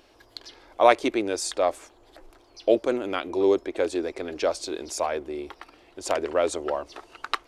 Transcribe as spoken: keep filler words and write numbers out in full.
I like keeping this stuff open and not glue it because they can adjust it inside the inside the reservoir.